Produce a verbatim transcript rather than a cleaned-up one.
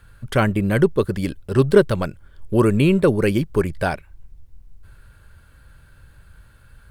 நூற்றாண்டின் நடுப்பகுதியில் ருத்ரதமன் ஒரு நீண்ட உரையைப் பொறித்தார்.